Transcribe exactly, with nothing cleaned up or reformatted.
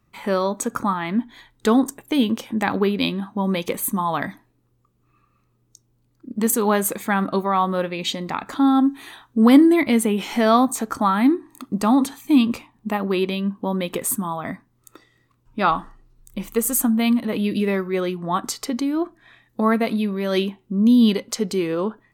hill to climb, don't think that waiting will make it smaller. This was from overall motivation dot com. When there is a hill to climb, don't think that waiting will make it smaller. Y'all, if this is something that you either really want to do or that you really need to do